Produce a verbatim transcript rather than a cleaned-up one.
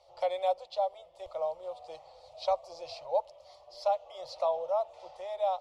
care ne aduce aminte că la o mie opt sute șaptezeci și opt s-a instaurat puterea